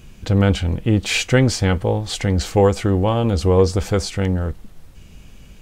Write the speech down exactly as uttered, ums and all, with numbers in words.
to mention, each string sample, strings four through one, as well as the fifth string, are